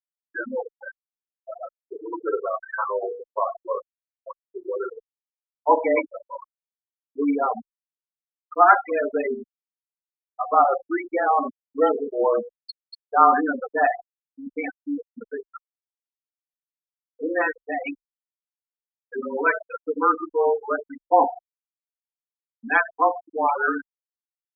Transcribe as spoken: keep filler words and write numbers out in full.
general sense, uh, a little bit about how the plot works. Okay. The um, clock has a about a three gallon reservoir down here in the back. You can't see it in the picture. In that tank is an electric submersible electric pump. And that pumps water